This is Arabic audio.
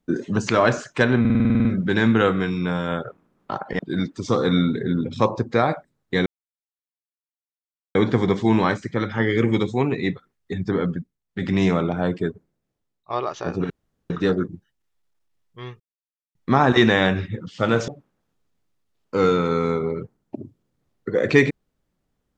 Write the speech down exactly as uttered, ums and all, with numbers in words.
بس لو عايز تتكلم بنمرة من آه، يعني الاتصال ال- الخط بتاعك، يعني لو انت فودافون وعايز تتكلم حاجة غير فودافون، يبقى هتبقى ب- بجنيه ولا حاجة كده. اه لا ساعتها. هتبقى دي مم. ما علينا يعني. فانا س- آه، كده كده